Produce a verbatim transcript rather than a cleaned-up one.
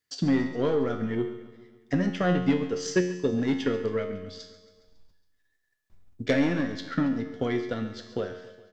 estimating oil revenue, and then trying to deal with the cyclical nature of the revenues. Guyana is currently poised on this cliff.